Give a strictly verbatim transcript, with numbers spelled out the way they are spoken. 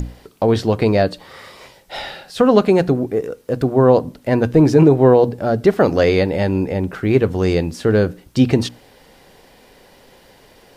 always looking at, sort of looking at the at the world and the things in the world uh, differently and, and, and creatively, and sort of deconstructing